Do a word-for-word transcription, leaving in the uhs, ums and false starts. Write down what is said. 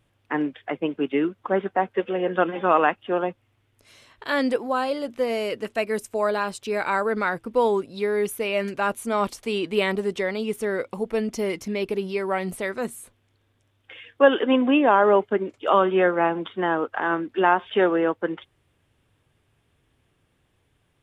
and I think we do quite effectively in Donegal, actually. And while the, the figures for last year are remarkable, you're saying that's not the, the end of the journey. You're hoping to, to make it a year-round service? Well, I mean, we are open all year round now. Um, last year we opened